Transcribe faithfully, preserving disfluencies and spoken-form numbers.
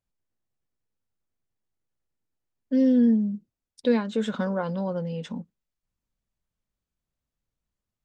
嗯，对啊，就是很软糯的那一种。